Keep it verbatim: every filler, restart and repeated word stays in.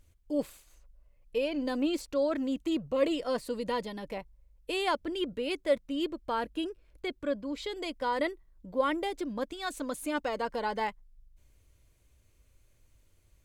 उफ्फ, एह् नमीं स्टोर नीति बड़ी असुविधाजनक ऐ। एह् अपनी बेतरतीब पार्किंग ते प्रदूशन दे कारण गुआंढै च मतियां समस्यां पैदा करा दा ऐ।